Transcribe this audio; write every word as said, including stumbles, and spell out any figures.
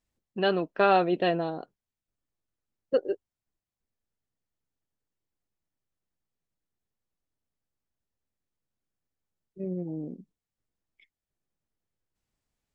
なのか、みたいな。ううん。